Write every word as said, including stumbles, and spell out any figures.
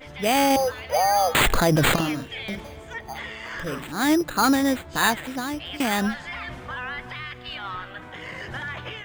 Yay! I played the farmer. I'm coming as fast as I can.